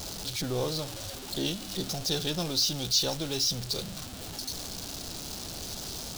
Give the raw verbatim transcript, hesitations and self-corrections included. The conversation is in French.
Close et est enterré dans le cimetière de Lexington.